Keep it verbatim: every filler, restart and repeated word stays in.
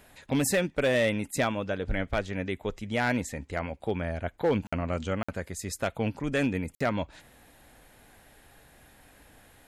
Come sempre iniziamo dalle prime pagine dei quotidiani, sentiamo come raccontano la giornata che si sta concludendo, iniziamo